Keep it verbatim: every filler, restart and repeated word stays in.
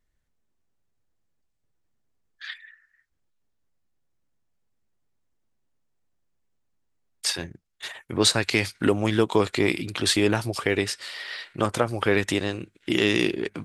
Sí. Vos sabés que lo muy loco es que inclusive las mujeres, nuestras mujeres tienen, eh,